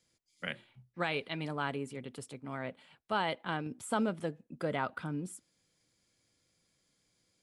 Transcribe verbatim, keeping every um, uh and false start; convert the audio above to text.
Right. Right. I mean, a lot easier to just ignore it. But um, some of the good outcomes